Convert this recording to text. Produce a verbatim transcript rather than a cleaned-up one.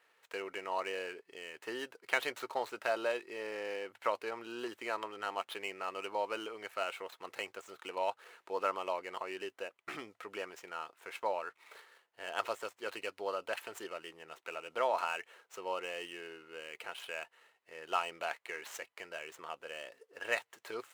efter ordinarie eh, tid. Kanske inte så konstigt heller. Eh, vi pratade ju om, lite grann om den här matchen innan och det var väl ungefär så som man tänkte att det skulle vara. Båda de här lagen har ju lite problem med sina försvar. Eh, även fast jag, jag tycker att båda defensiva linjerna spelade bra här så var det ju eh, kanske eh, linebacker secondary som hade det rätt tufft.